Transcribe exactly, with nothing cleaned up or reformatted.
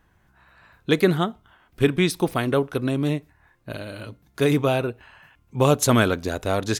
लेकिन हाँ, फिर भी इसको फाइंड आउट करने में आ, कई बार बहुत समय लग जाता है, और जिस